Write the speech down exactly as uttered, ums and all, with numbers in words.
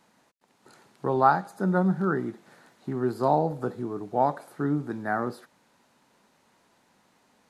Relaxed and unhurried, he resolved that he would walk through the narrow streets.